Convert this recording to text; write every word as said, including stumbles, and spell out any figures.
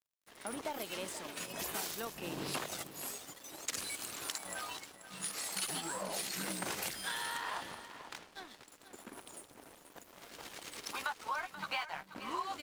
Ahorita regreso. Estás bloqueado. We must work together. Move.